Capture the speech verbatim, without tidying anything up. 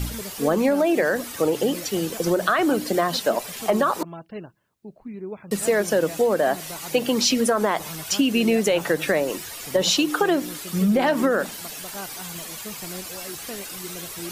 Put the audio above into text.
One year later, twenty eighteen, is when I moved to Nashville, and not to Sarasota, Florida, thinking she was on that T V news anchor train. Now, she could have never